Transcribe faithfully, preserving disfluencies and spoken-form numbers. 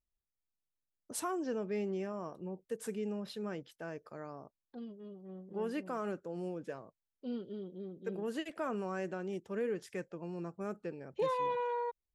さんじの便には乗って次の島行きたいから、ごじかんあると思うじゃん。うんうんうんうん、でごじかんの間に取れるチケットがもうなくなってんのよ、私も。